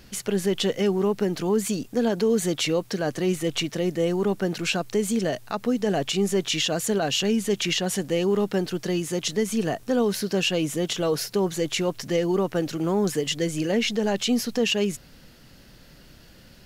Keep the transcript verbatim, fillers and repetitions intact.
paisprezece euro pentru o zi, de la douăzeci și opt la treizeci și trei de euro pentru șapte zile, apoi de la cincizeci și șase la șaizeci și șase de euro pentru treizeci de zile, de la o sută șaizeci la o sută optzeci și opt de euro pentru nouăzeci de zile și de la cinci sute șaizeci